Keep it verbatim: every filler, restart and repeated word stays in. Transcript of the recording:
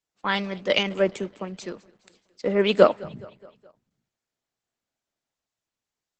fine with the Android two point two. So here we go.